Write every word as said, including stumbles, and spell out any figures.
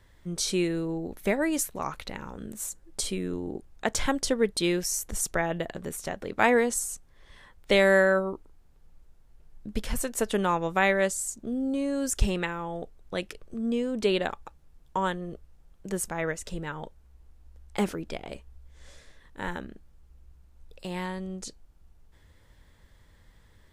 to various lockdowns to attempt to reduce the spread of this deadly virus. There, because it's such a novel virus, news came out, like new data on this virus came out every day. Um, and